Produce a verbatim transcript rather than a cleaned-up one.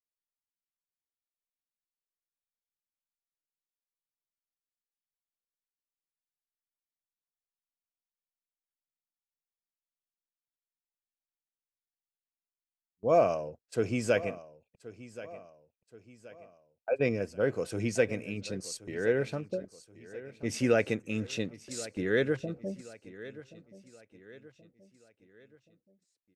Whoa. So he's like an Whoa. So he's like an So he's like an I think that's very cool. So he's like an ancient spirit or something? Is he like an ancient spirit or something?